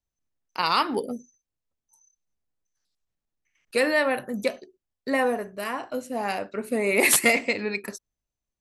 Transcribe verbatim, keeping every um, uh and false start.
A ambos. Yo, la verdad, yo, la verdad, o sea, preferiría ser el único.